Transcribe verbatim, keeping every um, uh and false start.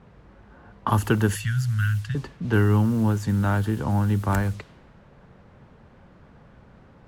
After the fuse melted, the room was enlightened only by a